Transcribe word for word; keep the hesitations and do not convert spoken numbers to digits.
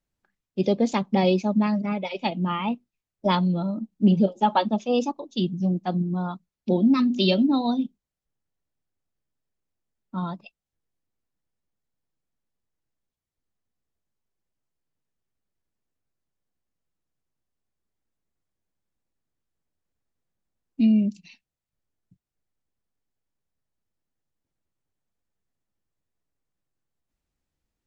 thì tôi cứ sạc đầy xong mang ra đấy thoải mái làm. ờ, Bình thường ra quán cà phê chắc cũng chỉ dùng tầm uh, bốn năm tiếng thôi. Ờ, thế, ừ,